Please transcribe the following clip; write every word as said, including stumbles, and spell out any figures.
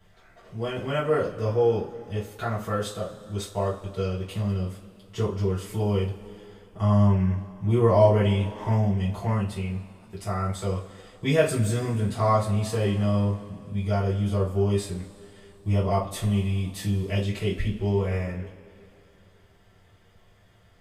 When, whenever the whole, it kind of first start, was sparked with the, the killing of George Floyd, um, we were already home in quarantine at the time. So we had some Zooms and talks, and he said, you know, we got to use our voice, and we have opportunity to educate people and